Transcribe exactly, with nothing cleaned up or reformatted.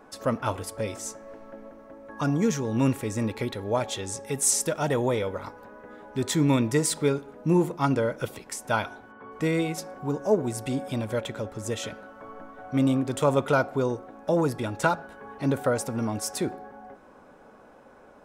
from outer space. Unusual moon phase indicator watches, it's the other way around. The two moon disks will move under a fixed dial. These will always be in a vertical position, meaning the twelve o'clock will always be on top and the first of the months too.